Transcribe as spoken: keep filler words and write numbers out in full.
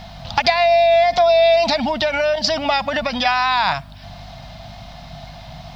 อาจารย์ตัวเองท่านผู้เจริญซึ่งมาด้วยปัญญา